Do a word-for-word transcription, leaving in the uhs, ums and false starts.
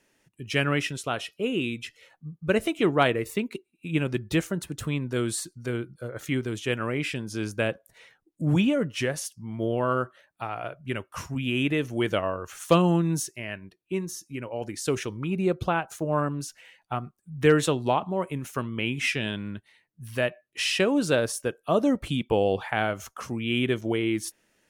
generation slash age. But I think you're right. I think, you know, the difference between those, the a few of those generations is that we are just more, uh, you know, creative with our phones and, in, you know, all these social media platforms. Um, there's a lot more information that shows us that other people have creative ways